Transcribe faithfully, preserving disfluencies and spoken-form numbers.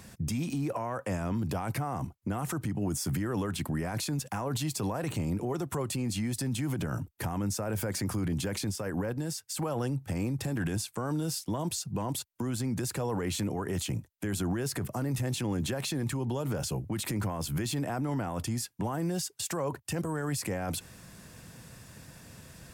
D E R M dot com. Not for people with severe allergic reactions, allergies to lidocaine, or the proteins used in Juvederm. Common side effects include injection site redness, swelling, pain, tenderness, firmness, lumps, bumps, bruising, discoloration, or itching. There's a risk of unintentional injection into a blood vessel, which can cause vision abnormalities, blindness, stroke, temporary scabs,